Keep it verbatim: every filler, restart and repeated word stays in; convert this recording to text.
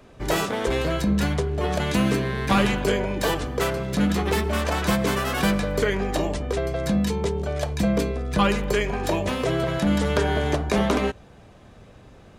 Ahí tengo, tengo, ahí tengo.